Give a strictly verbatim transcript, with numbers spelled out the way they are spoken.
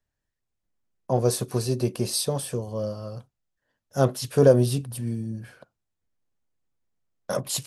On va se poser des questions sur euh, un petit peu la musique du, un petit